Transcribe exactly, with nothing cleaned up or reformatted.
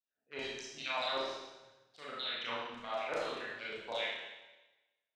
It's, you know, I was sort of like joking about it earlier, but it's like